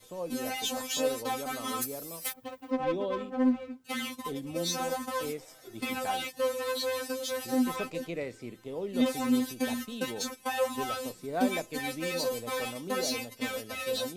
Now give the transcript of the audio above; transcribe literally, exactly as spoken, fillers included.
sólida que pasó de gobierno a gobierno, y hoy el mundo es digital. ¿Eso qué quiere decir? Que hoy lo significativo de la sociedad en la que vivimos, de la economía, de nuestro relacionamiento